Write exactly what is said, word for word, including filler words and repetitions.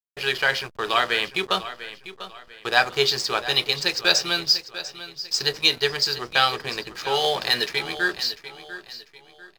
extraction for larvae and pupa, with applications to authentic insect specimens. Significant differences were found between the control and the treatment groups.